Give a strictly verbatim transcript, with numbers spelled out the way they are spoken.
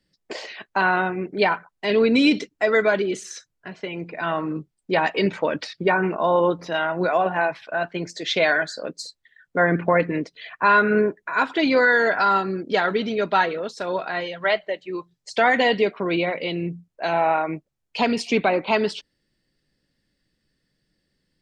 Um, yeah, and we need everybody's, I think, um, yeah, input, young, old, uh, we all have uh, things to share. So it's very important. Um, after your, um, yeah, reading your bio, so I read that you started your career in um, chemistry, biochemistry,